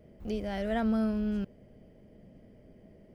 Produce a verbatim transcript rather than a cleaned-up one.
ดีใจด้วยนะมึง